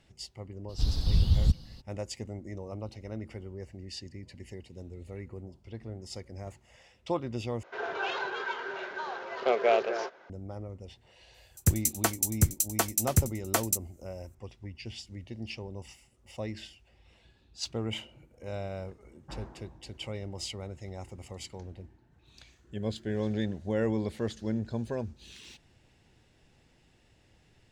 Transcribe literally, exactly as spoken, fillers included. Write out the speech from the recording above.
It's probably the most disappointing part. And that's given, you know, I'm not taking any credit away from U C D, to be fair to them. They were very good, particularly in the second half. Totally deserved. Oh, God. That's... The manner that we, we, we, we, not that we allowed them, uh, but we just, we didn't show enough fight, spirit, uh, to, to, to try and muster anything after the first goal went in. You must be wondering, where will the first win come from?